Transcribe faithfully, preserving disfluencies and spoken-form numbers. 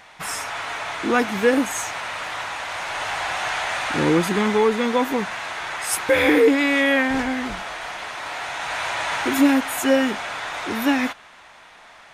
like this. Oh, what's he gonna go? What's he gonna go for? Spear! That's it. That.